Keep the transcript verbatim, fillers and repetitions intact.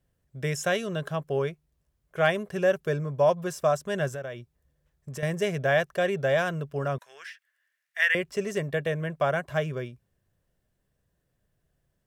देसाई उन खां पोइ crime thriller film Bob बिस्वास में नज़र आई, जंहिं जे हिदायतकारी दया अन्नपूर्णा घोष ऐं रेड चिलीज़ एंटरटेनमेंट पारां ठाही वेई।